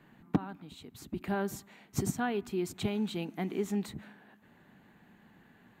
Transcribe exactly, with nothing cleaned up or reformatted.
partnerships, because society is changing and isn't